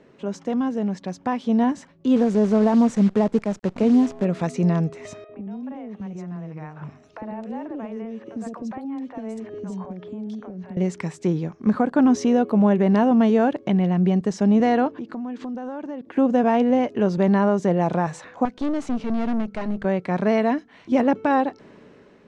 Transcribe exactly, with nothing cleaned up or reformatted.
los temas de nuestras páginas y los desdoblamos en pláticas pequeñas pero fascinantes. Mi nombre es Mariana Delgado. Para hablar de baile nos acompaña esta vez don Joaquín González Castillo, mejor conocido como el Venado Mayor en el ambiente sonidero y como el fundador del club de baile Los Venados de la Raza. Joaquín es ingeniero mecánico de carrera y a la par